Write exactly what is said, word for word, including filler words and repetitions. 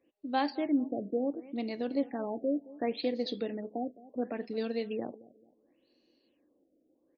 Va ser missatger, venedor de sabates, caixer de supermercat, repartidor de diaris.